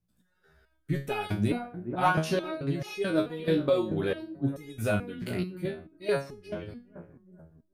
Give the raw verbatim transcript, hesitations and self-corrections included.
Più tardi, Archer riuscì ad aprire il baule, utilizzando il crick, e a fuggire.